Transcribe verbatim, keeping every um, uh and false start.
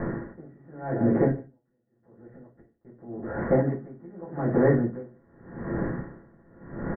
Right, the disposition of people. And the beginning of my journey,